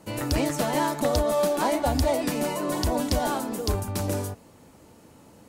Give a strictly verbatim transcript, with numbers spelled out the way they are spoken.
Meza yako haibambeli umuntu amdu.